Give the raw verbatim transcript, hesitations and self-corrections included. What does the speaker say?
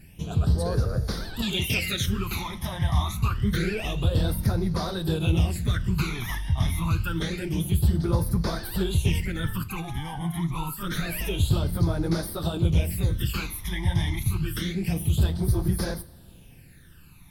Nicht, dass der schwule Freund deine Arschbacken will, aber er ist Kannibale, der dein Arschbacken will. Also halt dein Maul, denn du siehst übel aus, du Backfisch. Ich bin einfach doof und überaus fantastisch. Schleife meine Messerreime besser und ich werd's klingen. Ey, mich zu besiegen kannst du stecken, so wie selbst.